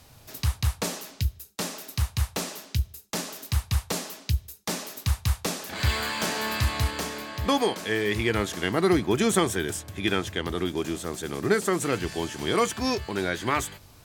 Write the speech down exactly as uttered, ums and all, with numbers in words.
どうも、えー、ヒゲ男子の山田るいごじゅうさんせいです。ヒゲ男子山田るいごじゅうさんせいのルネッサンスラジオ、今週もよろしくお願いします。